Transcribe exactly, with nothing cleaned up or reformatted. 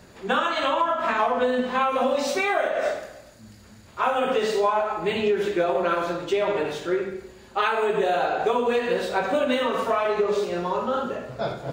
Not in our power, but in the power of the Holy Spirit. I learned this a lot many years ago when I was in the jail ministry. I would uh, go witness. I put them in on Friday, go see them on Monday.